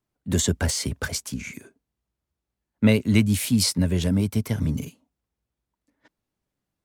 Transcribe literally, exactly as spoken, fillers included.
de ce passé prestigieux. Mais l'édifice n'avait jamais été terminé.